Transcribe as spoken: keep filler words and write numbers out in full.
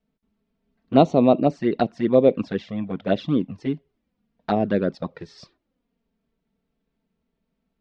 Nasza, nascy acibabek coś bodgaśni, inci, a daga cokis.